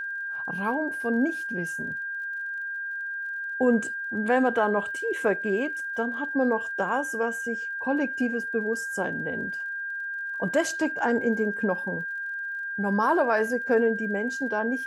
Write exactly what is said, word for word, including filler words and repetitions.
Raum von Nichtwissen. Und wenn man da noch tiefer geht, dann hat man noch das, was sich kollektives Bewusstsein nennt. Und das steckt einem in den Knochen. Normalerweise können die Menschen da nicht